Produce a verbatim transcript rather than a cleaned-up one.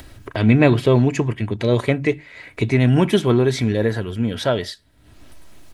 A mí me ha gustado mucho porque he encontrado gente que tiene muchos valores similares a los míos, ¿sabes?